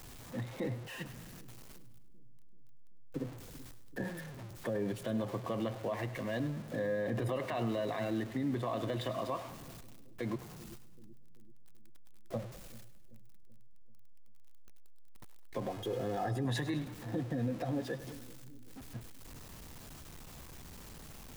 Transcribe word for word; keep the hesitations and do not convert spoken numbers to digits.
طيب استنى افكر لك في واحد كمان. آه، انت اتفرجت على على الاثنين بتوع اشغال شقه صح؟ الجو- طبعا آه، عايزين مشاكل. نفتح مشاكل.